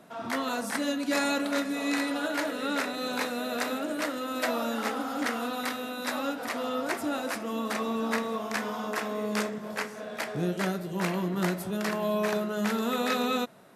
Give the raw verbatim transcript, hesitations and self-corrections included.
مؤذن قرب بينك قامت أسرار بقد قامت بمعنى